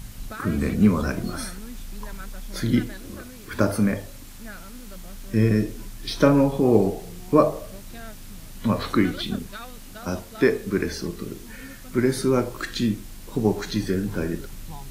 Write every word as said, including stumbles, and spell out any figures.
訓練にもなります。次、ふたつめ、えー、下の方は、まあ、吹く位置にあってブレスを取る。ブレスは口、ほぼ口全体で